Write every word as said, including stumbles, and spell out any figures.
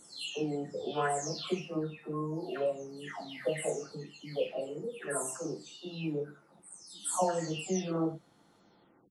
And while Mexico too, when definitely see the end, you know, to see how the season